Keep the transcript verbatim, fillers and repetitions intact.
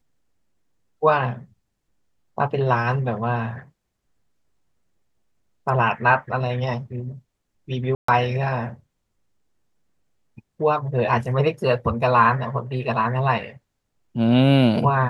ว่าถ้าเป็นร้านแบบว่าตลาดนัดอะไรเงี้ยคือรีวิวไปก็พวกเธออาจจะไม่ได้เกิดผลกับร้านนะผลดีกับร้านเท่าไหร่อืเพราะว่าม